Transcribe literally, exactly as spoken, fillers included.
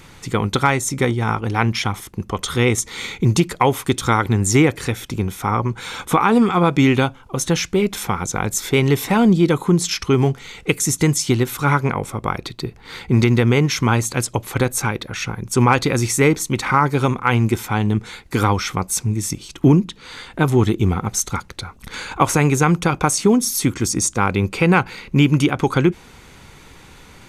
zwanziger und dreißiger Jahre, Landschaften, Porträts in dick aufgetragenen, sehr kräftigen Farben, vor allem aber Bilder aus der Spätphase, als Fahnle fern jeder Kunstströmung existenzielle Fragen aufarbeitete, in denen der Mensch meist als Opfer der Zeit erscheint. So malte er sich selbst mit hagerem, eingefallenem, grauschwarzem Gesicht. Und er wurde immer abstrakter. Auch sein gesamter Passionszyklus ist da, den Kenner neben die Apokalypse